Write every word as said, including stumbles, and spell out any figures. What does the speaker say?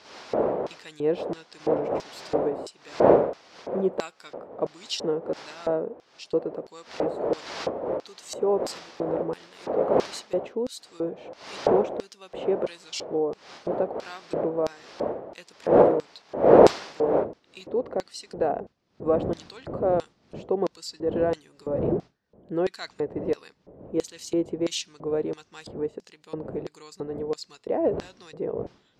И, конечно, ты можешь чувствовать себя не так, как обычно, когда что-то такое происходит. Тут все абсолютно нормально. И то, как ты себя чувствуешь, и то, что это вообще произошло. Ну так правда бывает. Это пройдет. И тут, как всегда, важно не только, что мы по содержанию говорим, но и как мы это делаем. Если все эти вещи мы говорим, отмахиваясь от ребенка или грозно на него смотря, это одно дело.